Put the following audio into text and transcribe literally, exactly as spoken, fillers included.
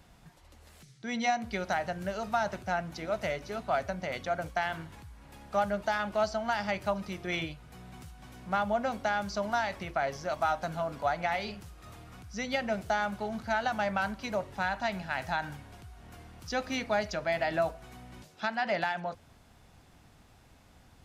Tuy nhiên, cửu thải thần nữ và thực thần chỉ có thể chữa khỏi thân thể cho Đường Tam. Còn Đường Tam có sống lại hay không thì tùy. Mà muốn Đường Tam sống lại thì phải dựa vào thần hồn của anh ấy. Dĩ nhiên Đường Tam cũng khá là may mắn khi đột phá thành hải thần. Trước khi quay trở về đại lục, hắn đã để lại một